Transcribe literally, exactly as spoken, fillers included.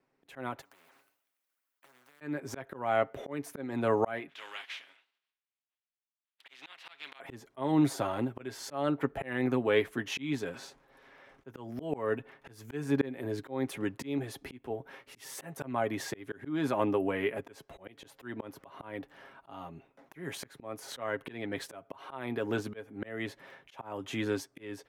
turn out to be. And Zechariah points them in the right direction. He's not talking about his own son, but his son preparing the way for Jesus. That the Lord has visited and is going to redeem his people. He sent a mighty Savior who is on the way at this point, just three months behind, um, three or six months, sorry, I'm getting it mixed up, behind Elizabeth. Mary's child, Jesus, is